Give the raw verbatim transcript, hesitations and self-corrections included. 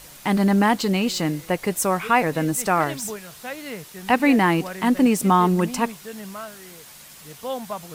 and an imagination that could soar higher than the stars. Every night, Anthony's mom would text